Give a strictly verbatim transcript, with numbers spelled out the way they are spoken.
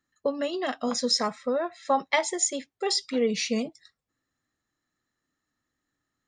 who may not also suffer from excessive perspiration